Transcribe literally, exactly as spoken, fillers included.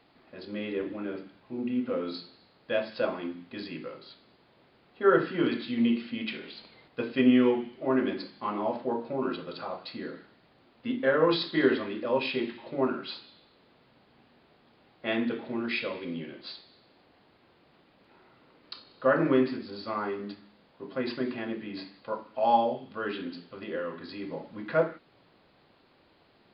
has made it one of Home Depot's best-selling gazebos. Here are a few of its unique features. The finial ornaments on all four corners of the top tier. The arrow spears on the L-shaped corners. And the corner shelving units. Garden Winds has designed replacement canopies for all versions of the Arrow gazebo. We cut